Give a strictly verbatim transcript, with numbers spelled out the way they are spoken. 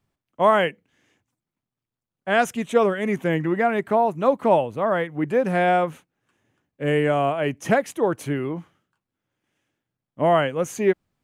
All right. Ask each other anything. Do we got any calls? No calls. All right. We did have a uh, a text or two. All right. Let's see if